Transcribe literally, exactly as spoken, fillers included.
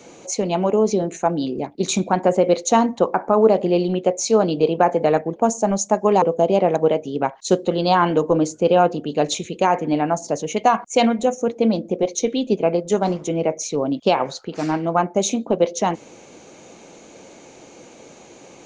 amorosi o in famiglia. Il cinquantasei per cento ha paura che le limitazioni derivate dalla cultura possano ostacolare la carriera lavorativa, sottolineando come stereotipi calcificati nella nostra società siano già fortemente percepiti tra le giovani generazioni, che auspicano al novantacinque per cento